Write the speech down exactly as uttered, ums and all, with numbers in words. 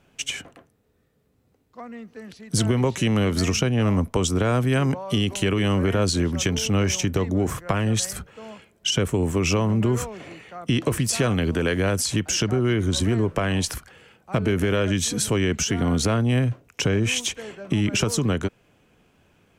Z głębokim wzruszeniem pozdrawiam i kieruję wyrazy wdzięczności do głów państw, szefów rządów i oficjalnych delegacji przybyłych z wielu państw, aby wyrazić swoje przywiązanie, cześć i szacunek